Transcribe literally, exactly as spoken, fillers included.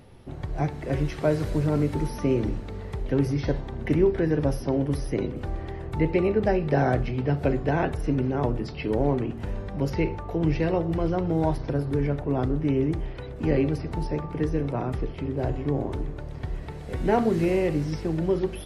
A, a gente faz o congelamento do sêmen, então existe a criopreservação do sêmen. Dependendo da idade e da qualidade seminal deste homem, você congela algumas amostras do ejaculado dele e aí você consegue preservar a fertilidade do homem. Na mulher existem algumas opções